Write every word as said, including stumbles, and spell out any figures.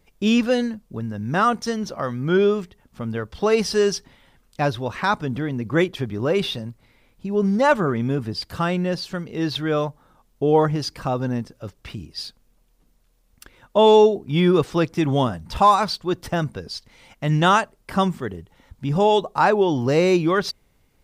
even when the mountains are moved from their places, as will happen during the Great Tribulation, he will never remove his kindness from Israel or his covenant of peace. O you afflicted one, tossed with tempest, and not comforted, behold, I will lay your